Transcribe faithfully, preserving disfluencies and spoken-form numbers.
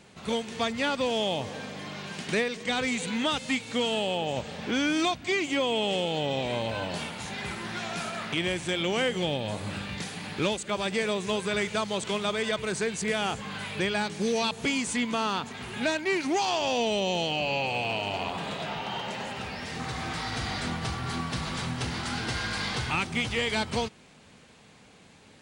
Acompañado del carismático Loquillo. Y desde luego, los caballeros nos deleitamos con la bella presencia de la guapísima Nani Raw. Aquí llega con